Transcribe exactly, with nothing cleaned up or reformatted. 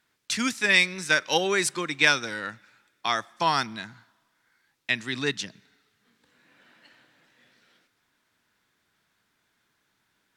Two things that always go together are fun and religion.